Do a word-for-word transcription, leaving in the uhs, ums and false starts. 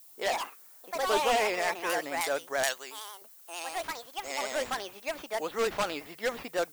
Yeah. He played, played, played an actor named Doug Bradley. And, and, what's really funny is, did you ever see Doug? What's really funny is, did you ever see Doug?